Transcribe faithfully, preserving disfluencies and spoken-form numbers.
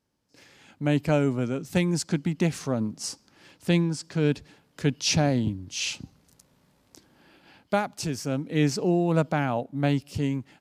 make over, that things could be different, things could, could change. Baptism is all about making